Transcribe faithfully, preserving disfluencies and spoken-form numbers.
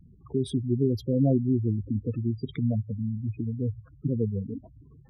koji su izgledali svoje najbliže na tim terorističkim napadima u dvije hiljade prve godine.